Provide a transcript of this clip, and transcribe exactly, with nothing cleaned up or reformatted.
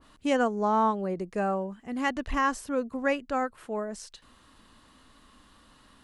He had a long way to go and had to pass through a great dark forest.